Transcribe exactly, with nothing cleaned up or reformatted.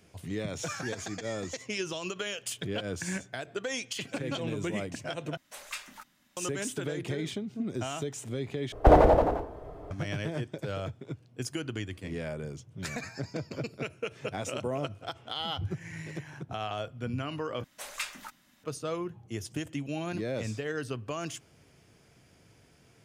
Yes, yes, he does. He is on the bench. Yes, at the beach. Taking on his the beach. Like on the sixth bench vacation. His huh? sixth vacation. Man, it, it uh, it's good to be the king. Yeah, it is. Yeah. Ask LeBron. uh, the number of episode is fifty-one, yes. And there's a bunch